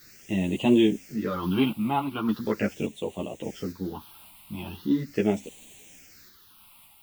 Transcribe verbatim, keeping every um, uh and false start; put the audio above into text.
Eh, det kan du göra om du vill, men glöm inte bort efteråt i så fall att också gå ner hit till vänster.